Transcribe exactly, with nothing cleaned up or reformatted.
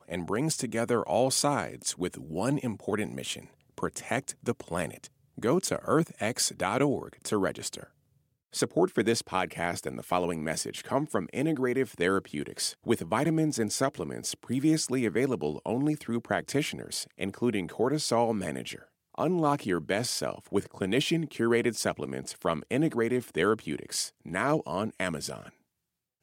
and brings together all sides with one important mission: protect the planet. Go to earth x dot org to register. Support for this podcast and the following message come from Integrative Therapeutics, with vitamins and supplements previously available only through practitioners, including Cortisol Manager. Unlock your best self with clinician-curated supplements from Integrative Therapeutics, now on Amazon.